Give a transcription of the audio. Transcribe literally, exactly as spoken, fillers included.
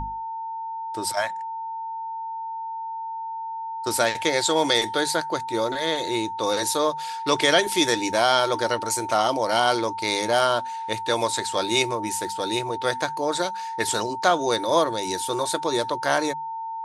Tú sabes, tú sabes que en ese momento esas cuestiones y todo eso, lo que era infidelidad, lo que representaba moral, lo que era este homosexualismo, bisexualismo y todas estas cosas, eso era un tabú enorme y eso no se podía tocar.